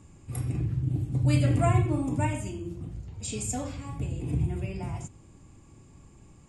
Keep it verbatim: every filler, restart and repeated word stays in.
With the bright moon rising, she's so happy and relaxed.